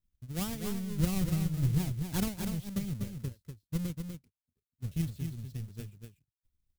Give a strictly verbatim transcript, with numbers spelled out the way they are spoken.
Why are y'all running the home? I don't understand that because they make, they make Houston's in the same division.